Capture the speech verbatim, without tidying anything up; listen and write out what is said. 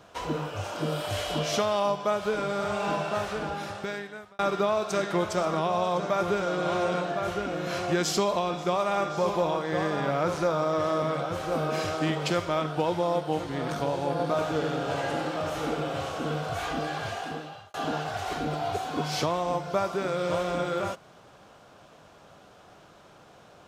شامده بین مردا تک و تنها بده. یه سوال دارم بابای ازت، این که من بابامو میخوام بده. شام بده